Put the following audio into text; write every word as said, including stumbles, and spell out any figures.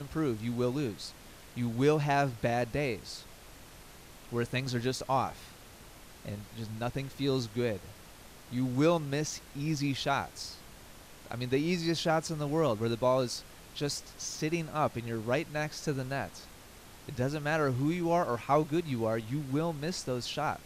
improve, you will lose. You will have bad days where things are just off and just nothing feels good. You will miss easy shots. I mean, the easiest shots in the world where the ball is just sitting up and you're right next to the net. It doesn't matter who you are or how good you are, you will miss those shots.